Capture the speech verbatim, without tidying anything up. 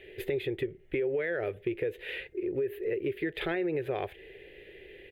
distinction to be aware of, because with if your timing is off,